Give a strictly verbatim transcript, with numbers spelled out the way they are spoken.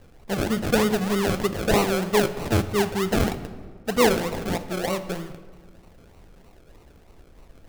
As he pointed him at the traveler boat quickly drew back. The door was softly opened.